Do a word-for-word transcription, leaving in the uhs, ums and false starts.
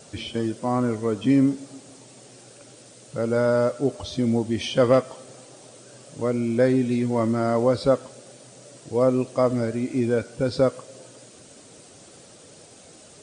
الشيطان الرجيم. فلا أقسم بالشفق والليل وما وسق والقمر إذا اتسق